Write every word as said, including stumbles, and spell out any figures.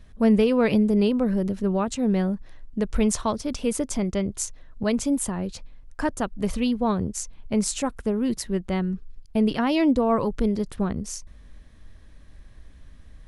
When they were in the neighborhood of the watermill, the prince halted his attendants, went inside, cut up the three wands, and struck the roots with them, and the iron door opened at once.